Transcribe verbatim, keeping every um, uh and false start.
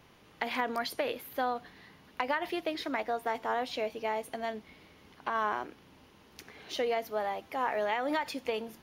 I had more space. So I got a few things from Michael's that I thought I would share with you guys, and then um, show you guys what I got. Really, I only got two things,